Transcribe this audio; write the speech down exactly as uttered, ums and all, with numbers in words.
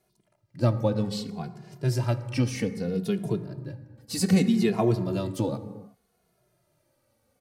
让观众喜欢，但是他就选择了最困难的。其实可以理解他为什么这样做了。